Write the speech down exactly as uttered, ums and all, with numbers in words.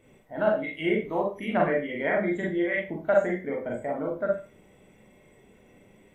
है ना। ये एक दो तीन हमें दिए गए हैं, नीचे दिए गए खुद का सही प्रयोग करके हम लोग उत्तर